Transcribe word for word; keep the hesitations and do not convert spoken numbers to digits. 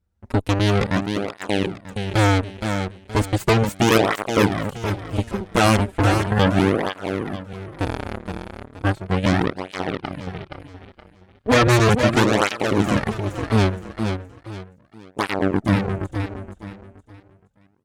Koka ner en mjölk till dess beståndsdelar och liksom därifrån har vi vad som har gjort. Jag menar att det går att det är